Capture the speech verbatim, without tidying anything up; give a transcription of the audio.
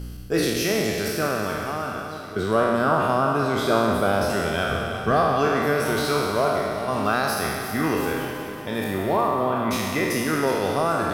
They should change it to selling like Hondas. Because right now, Hondas are selling faster than ever. Probably because they're so rugged, long-lasting, fuel efficient. And if you want one, you should get to your local Honda